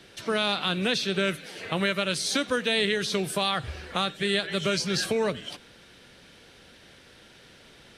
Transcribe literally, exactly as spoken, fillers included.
Initiative, and we have had a super day here so far at the, at the Business Forum.